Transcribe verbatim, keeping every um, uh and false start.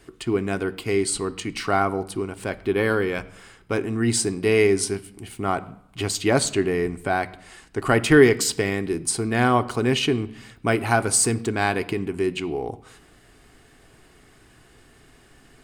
to another case or to travel to an affected area. But in recent days, if, if not just yesterday, in fact, the criteria expanded. So now a clinician might have a symptomatic individual